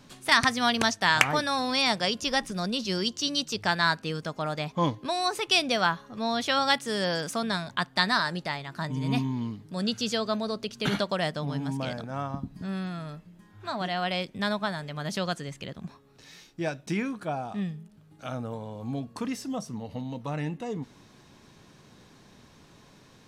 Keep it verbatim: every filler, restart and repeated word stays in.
さあ始まりました、はい、このオンエアがいちがつのにじゅういちにちかなっていうところで、うん、もう世間ではもう正月そんなんあったなみたいな感じでね、うんもう日常が戻ってきてるところやと思いますけれども、うん、まあ我々なのかなんでまだ正月ですけれども、いやっていうか、うん、あのもうクリスマスもほんまバレンタインも